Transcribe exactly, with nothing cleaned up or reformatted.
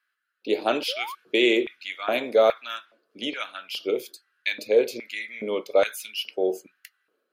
Die Handschrift B, die Weingartner Liederhandschrift, enthält hingegen nur dreizehn Strophen.